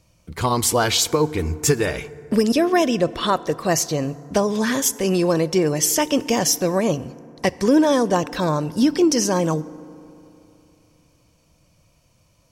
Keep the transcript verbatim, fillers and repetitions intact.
com slash spoken today. When you're ready to pop the question, the last thing you want to do is second guess the ring. At Blue Nile dot com, you can design a